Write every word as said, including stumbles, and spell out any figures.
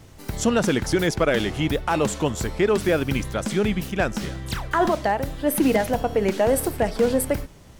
Son las elecciones para elegir a los consejeros de administración y vigilancia. Al votar, recibirás la papeleta de sufragio respectiva.